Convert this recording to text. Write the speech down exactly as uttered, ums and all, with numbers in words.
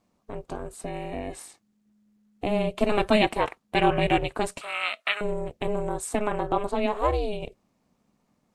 Entonces, eh, que no me podía quedar. Pero lo irónico es que en, en unas semanas vamos a viajar y